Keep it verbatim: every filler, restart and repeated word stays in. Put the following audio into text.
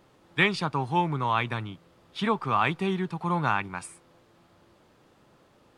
電車とホームの間に広く空いているところがあります。